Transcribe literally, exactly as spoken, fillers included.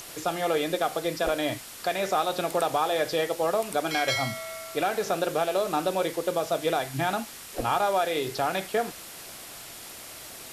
ఈ సమయంలో ఎందుకు అప్పగించారనే కనీస ఆలోచన కూడా బాలయ్య చేయకపోవడం గమనార్హం. ఇలాంటి సందర్భాలలో నందమూరి కుటుంబ సభ్యుల అజ్ఞానం, నారావారి చాణక్యం